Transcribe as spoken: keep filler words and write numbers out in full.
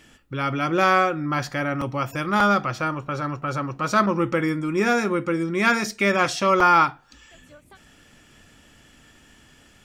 Bla, bla, bla, máscara no puedo hacer nada, pasamos, pasamos, pasamos, pasamos, voy perdiendo unidades, voy perdiendo unidades, queda sola